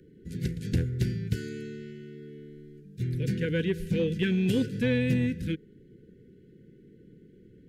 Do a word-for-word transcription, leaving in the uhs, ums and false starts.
Trois cavaliers fort bien montés,